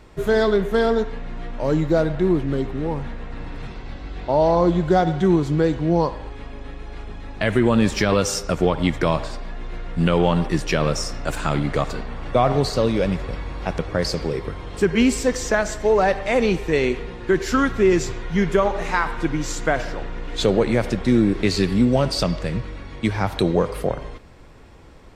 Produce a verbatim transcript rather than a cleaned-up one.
Failing, failing, all you gotta do is make one. All you gotta do is make one. Everyone is jealous of what you've got. No one is jealous of how you got it. God will sell you anything at the price of labor. To be successful at anything, the truth is you don't have to be special. So what you have to do is if you want something, you have to work for it.